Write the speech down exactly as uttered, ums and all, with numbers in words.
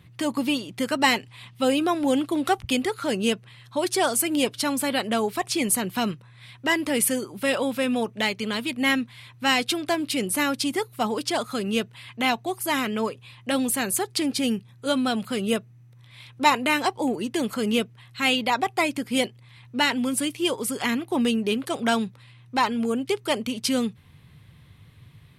Thưa quý vị, thưa các bạn, với mong muốn cung cấp kiến thức khởi nghiệp, hỗ trợ doanh nghiệp trong giai đoạn đầu phát triển sản phẩm, Ban Thời sự vê o vê một Đài Tiếng Nói Việt Nam và Trung tâm Chuyển giao tri thức và hỗ trợ khởi nghiệp Đại học Quốc gia Hà Nội đồng sản xuất chương trình Ươm mầm khởi nghiệp. Bạn đang ấp ủ ý tưởng khởi nghiệp hay đã bắt tay thực hiện? Bạn muốn giới thiệu dự án của mình đến cộng đồng? Bạn muốn tiếp cận thị trường?